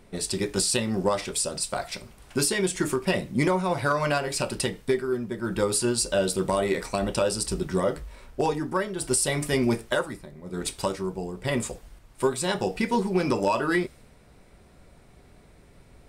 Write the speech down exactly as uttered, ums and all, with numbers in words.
is to get the same rush of satisfaction. The same is true for pain. You know how heroin addicts have to take bigger and bigger doses as their body acclimatizes to the drug? Well, your brain does the same thing with everything, whether it's pleasurable or painful. For example, people who win the lottery